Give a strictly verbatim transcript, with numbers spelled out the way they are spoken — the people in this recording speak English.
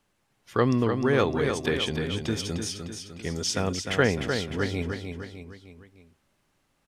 From the From railway, railway station in the distance, distance came the sound of trains ringing.